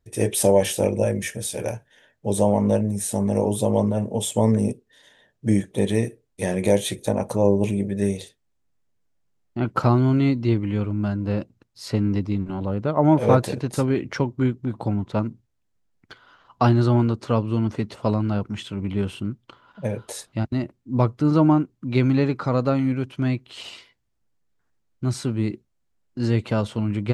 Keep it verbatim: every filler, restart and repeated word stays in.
Hep savaşlardaymış mesela. O zamanların insanları, o zamanların Osmanlı büyükleri yani gerçekten akıl alır gibi değil. Yani Kanuni diyebiliyorum ben de senin dediğin olayda. Ama Evet, Fatih de evet. tabii çok büyük bir komutan. Aynı zamanda Trabzon'un fethi falan da yapmıştır biliyorsun. Evet. Yani baktığın zaman gemileri karadan yürütmek nasıl bir zeka sonucu?